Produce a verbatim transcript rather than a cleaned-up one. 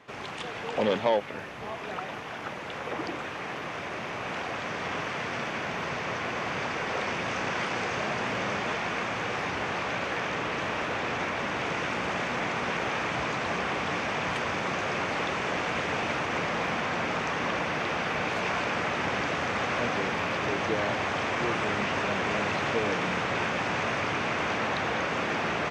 on een halter. Yeah.